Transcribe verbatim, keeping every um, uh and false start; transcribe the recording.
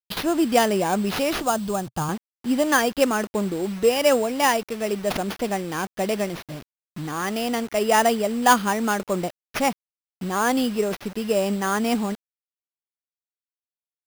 ವಿಶ್ವವಿದ್ಯಾಲಯ ವಿಶೇಷವಾದ್ದು ಅಂತ ಇದನ್ನ ಆಯ್ಕೆ ಮಾಡ್ಕೊಂಡು ಬೇರೆ ಒಳ್ಳೆ ಆಯ್ಕೆಗಳಿದ್ದ ಸಂಸ್ಥೆಗಳನ್ನ ಕಡೆಗಣಿಸ್ದೆ. ನಾನೇ ನನ್ನ ಕೈಯಾರ ಎಲ್ಲ ಹಾಳು ಮಾಡ್ಕೊಂಡೆ. ಛೇ, ನಾನೀಗಿರೋ ಸ್ಥಿತಿಗೆ ನಾನೇ ಹೊಣೆ.